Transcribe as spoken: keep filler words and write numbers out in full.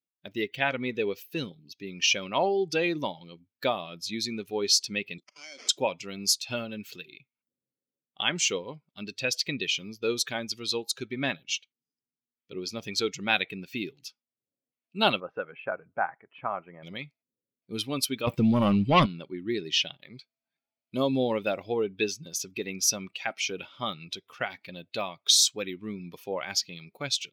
At the Academy, there were films being shown all day long of guards using the voice to make entire squadrons turn and flee. I'm sure, under test conditions, those kinds of results could be managed, but it was nothing so dramatic in the field. None of us ever shouted back at charging enemy. It was once we got them one-on-one that we really shined. No more of that horrid business of getting some captured Hun to crack in a dark, sweaty room before asking him questions.